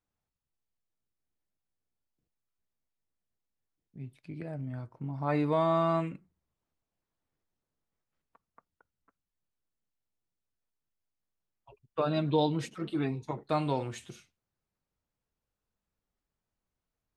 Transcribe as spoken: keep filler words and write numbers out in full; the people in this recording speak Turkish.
Bitki gelmiyor aklıma. Hayvan. Tanem dolmuştur ki benim. Çoktan dolmuştur.